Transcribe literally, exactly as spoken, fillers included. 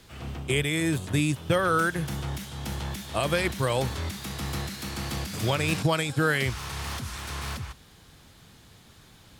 It is the third of April, twenty twenty-three.